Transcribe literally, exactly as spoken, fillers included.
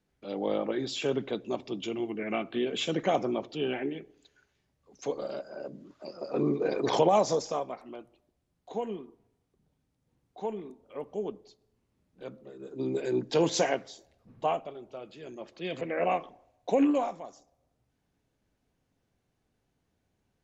ورئيس شركة نفط الجنوب العراقية، الشركات النفطية يعني. الخلاصة أستاذ أحمد، كل كل عقود توسعة الطاقة الإنتاجية النفطية في العراق كلها فاسدة.